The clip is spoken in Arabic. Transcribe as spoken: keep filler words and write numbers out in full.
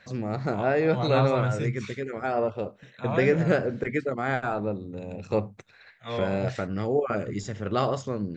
اسمع اه ايوه، الله العظمه ينور يا عليك، انت ستي. كده معايا على خط. انت اه